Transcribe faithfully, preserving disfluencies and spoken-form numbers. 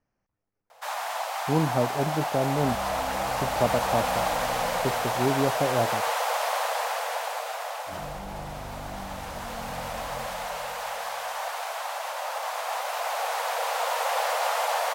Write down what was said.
Nun halt endlich deinen Mund, rief Tabakasa, spricht Silvia verärgert.